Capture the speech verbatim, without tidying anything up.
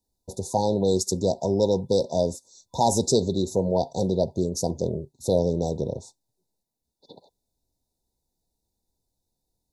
have to find ways to get a little bit of positivity from what ended up being something fairly negative.